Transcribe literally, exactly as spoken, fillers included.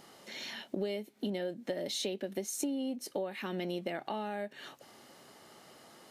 with, you know, the shape of the seeds or how many there are,